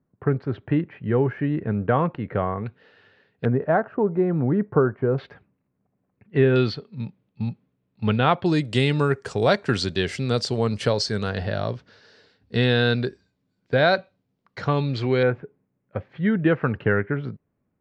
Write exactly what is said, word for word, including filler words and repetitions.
Princess Peach, Yoshi, and Donkey Kong. And the actual game we purchased is M- Monopoly Gamer Collector's Edition. That's the one Chelsea and I have. And that comes with a few different characters.